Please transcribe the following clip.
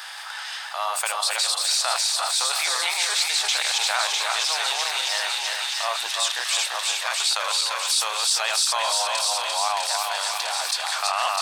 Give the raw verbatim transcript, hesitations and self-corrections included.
Uh, Federal Second Success. So if you're interested in checking it out, it is only one end of the description of the episode. So the site's called wild wild dot com.